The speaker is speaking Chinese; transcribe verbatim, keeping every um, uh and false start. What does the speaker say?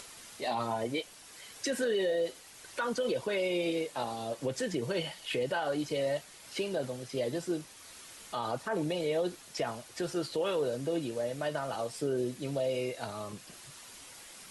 啊、呃，也就是当中也会啊、呃，我自己会学到一些新的东西，就是啊、呃，它里面也有讲，就是所有人都以为麦当劳是因为啊、呃，